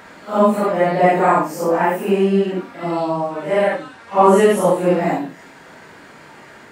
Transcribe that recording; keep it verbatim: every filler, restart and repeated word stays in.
come from that background, so I feel uh, there are thousands of women